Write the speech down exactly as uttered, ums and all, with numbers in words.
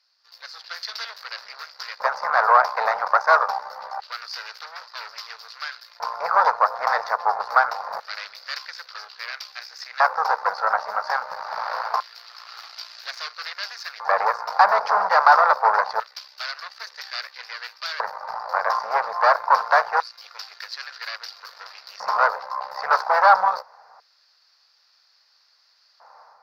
La suspensión del operativo en Culiacán, Sinaloa, el año pasado, cuando se detuvo a Ovidio Guzmán, hijo de Joaquín El Chapo Guzmán, para evitar que se produjeran asesinatos de personas inocentes. Las autoridades sanitarias han hecho un llamado a la población para no festejar el Día del Padre, para así evitar contagios y complicaciones graves por COVID diecinueve. Si nos cuidamos,